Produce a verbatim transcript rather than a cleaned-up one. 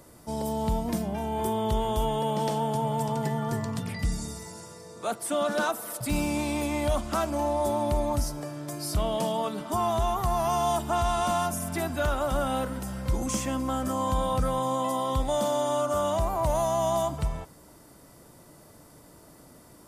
و تو رفتی و هنوز سالها هست که در گوش من آرام